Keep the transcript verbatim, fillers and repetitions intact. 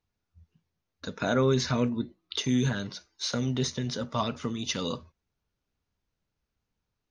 The paddle is held with two hands, some distance apart from each other.